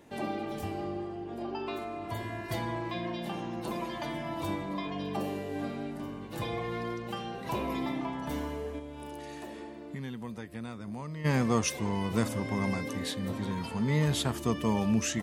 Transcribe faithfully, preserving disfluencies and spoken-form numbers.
Είναι λοιπόν τα κενά δαιμόνια εδώ στο δεύτερο πρόγραμμα της Ελληνικής Ραδιοφωνίας, αυτό το μουσικό